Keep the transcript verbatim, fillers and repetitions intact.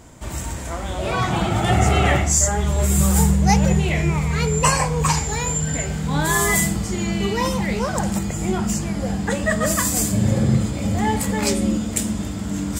Yes. Look at here. Okay, one, two, three. Look, you're not serious. That's crazy.